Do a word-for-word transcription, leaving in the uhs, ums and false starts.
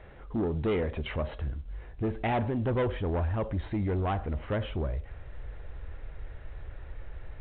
who will dare to trust him. This Advent devotional will help you see your life in a fresh way.